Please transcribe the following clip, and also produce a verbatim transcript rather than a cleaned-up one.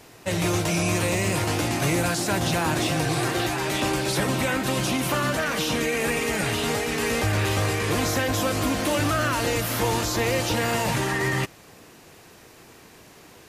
Meglio dire per assaggiarci, se un pianto ci fa nascere, un senso a tutto il male forse c'è.